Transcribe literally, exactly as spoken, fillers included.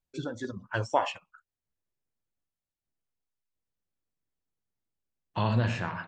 计算机的吗？还是化学？哦，那是啊。